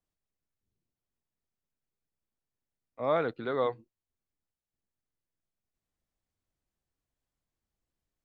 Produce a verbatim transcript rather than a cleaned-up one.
Olha, que legal.